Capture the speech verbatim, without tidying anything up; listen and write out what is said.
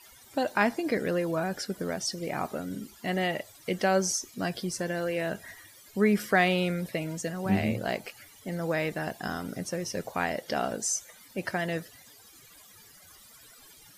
But I think it really works with the rest of the album, and it it does, like you said earlier, reframe things in a way, mm-hmm. like in the way that um, It's Oh So Quiet does. It kind of